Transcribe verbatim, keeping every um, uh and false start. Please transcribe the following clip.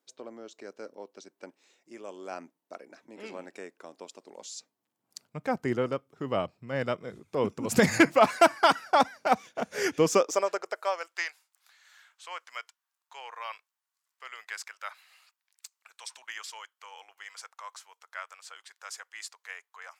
Ole myöskin, ja te olette sitten illan lämpärinä. Minkälainen mm. keikka on tuosta tulossa? No kätilöillä hyvä. Meillä toivottavasti hyvä. Tuossa sanotaanko, että kaiveltiin soittimet kouraan pölyn keskeltä. Nyt on studiosoittoa ollut viimeiset kaksi vuotta käytännössä yksittäisiä pistokeikkoja.